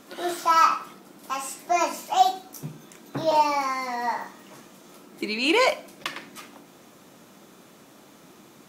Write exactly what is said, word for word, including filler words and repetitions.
That, that's first, right? Yeah. Did you eat it?